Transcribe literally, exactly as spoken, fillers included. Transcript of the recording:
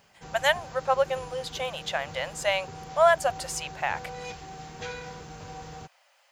But then Republican Liz Cheney chimed in, saying, well, that's up to C PAC.